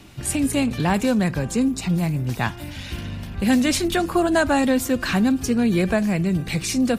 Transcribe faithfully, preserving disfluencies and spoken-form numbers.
생생 라디오 매거진 장량입니다. 현재 신종 코로나 바이러스 감염증을 예방하는 백신 접종